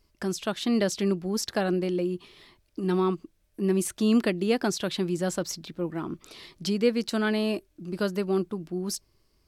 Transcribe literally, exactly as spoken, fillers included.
construction industry ਨੂੰ boost ਕਰਨ ਦੇ ਲਈ ਨਵਾਂ ਨਵੀਂ ਸਕੀਮ ਕੱਢੀ ਹੈ ਕੰਸਟਰਕਸ਼ਨ ਵੀਜ਼ਾ ਸਬਸਿਡੀ ਪ੍ਰੋਗਰਾਮ, ਜਿਹਦੇ ਵਿੱਚ ਉਹਨਾਂ ਨੇ because they want to boost